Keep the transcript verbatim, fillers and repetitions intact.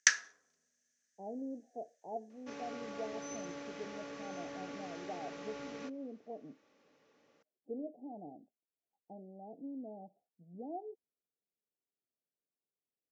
I need for everybody watching to give me a comment right now. You guys, this is really important. Give me a comment and let me know one